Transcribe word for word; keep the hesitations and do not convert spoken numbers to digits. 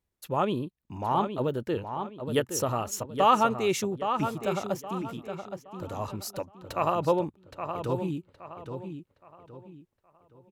स्वामी माम् अवदत् यत् सः सप्ताहान्तेषु पिहितः अस्तीति। तदाहं स्तब्धः अभवम्, यतो हि